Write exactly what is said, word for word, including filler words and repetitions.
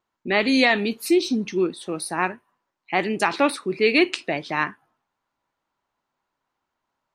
Мария мэдсэн шинжгүй суусаар харин залуус хүлээгээд л байлаа.